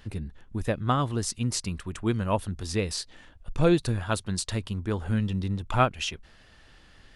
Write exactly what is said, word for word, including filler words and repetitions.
Lincoln, with that marvellous instinct which women often possess, opposed her husband's taking Bill Herndon into partnership.